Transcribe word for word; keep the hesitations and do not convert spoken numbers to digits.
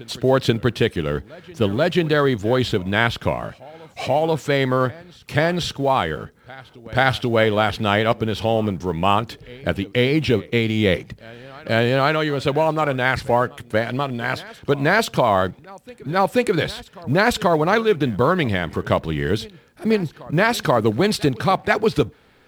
sports in particular, the legendary voice of NASCAR, Hall of Famer Ken Squire, passed away last night up in his home in Vermont at the age of eighty-eight. And you know, I know you're going to say, well, I'm not a NASCAR fan, I'm not a NASCAR, but NASCAR, now think of this. NASCAR, when I lived in Birmingham for a couple of years, I mean, NASCAR, the Winston Cup, that was the